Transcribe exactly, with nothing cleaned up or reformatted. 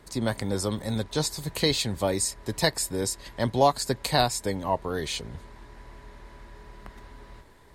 mechanism in the justification vice detects this and blocks the casting operation.